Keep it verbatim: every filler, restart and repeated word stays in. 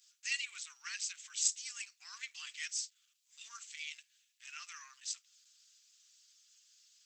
Then he was arrested for stealing army blankets, morphine, and other army supplies.